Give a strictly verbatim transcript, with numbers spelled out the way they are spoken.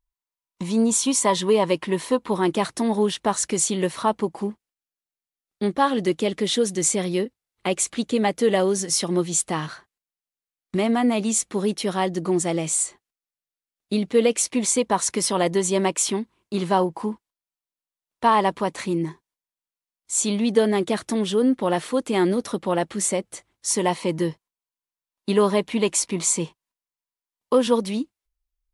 Vinicius a joué avec le feu pour un carton rouge parce que s'il le frappe au cou. On parle de quelque chose de sérieux, a expliqué Mateu Laoz sur Movistar. Même analyse pour Iturralde González. Il peut l'expulser parce que sur la deuxième action, il va au cou. Pas à la poitrine. S'il lui donne un carton jaune pour la faute et un autre pour la poussette, cela fait deux. Il aurait pu l'expulser. Aujourd'hui,